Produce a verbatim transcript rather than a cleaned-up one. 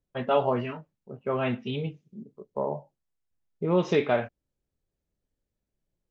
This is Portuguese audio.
Aumentar o rojão. Gosto de jogar em time de futebol. E você, cara?